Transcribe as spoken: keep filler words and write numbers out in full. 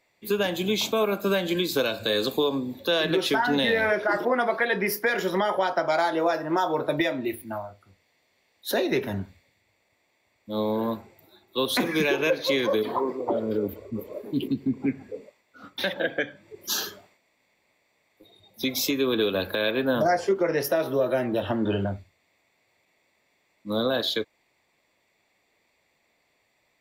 ته د انجلۍ شپه وره ته د انجلۍ سره اخته یې زه خو ته لږ شفټ نه یې کاکونه به کله ډسپیر شو زما خواته به رالې وادنې ما به ورته بیا هم لیفټ نه ورکړ صحیح دی که نه غوث برادر چیر دی ټیک شي دی ولې ولا کارې نه دا شکر دی ستاسو دعاګانې دي الحمدلله والله شکر